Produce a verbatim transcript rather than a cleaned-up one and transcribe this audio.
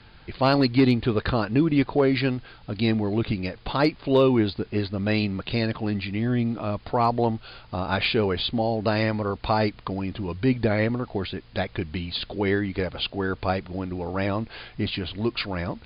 Finally, getting to the continuity equation, again, we're looking at pipe flow is the, is the main mechanical engineering uh, problem. Uh, I show a small diameter pipe going to a big diameter. Of course, it, that could be square. You could have a square pipe going to a round. It just looks round.